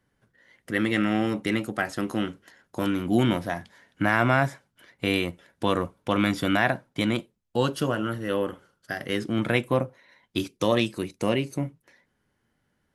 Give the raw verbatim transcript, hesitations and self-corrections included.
Créeme que no tiene comparación con, con ninguno. O sea, nada más eh, por, por mencionar, tiene ocho balones de oro. O sea, es un récord histórico, histórico.